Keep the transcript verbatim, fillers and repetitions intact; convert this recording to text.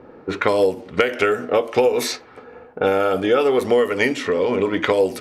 is called Vector Up Close. Uh, the other was more of an intro. It'll be called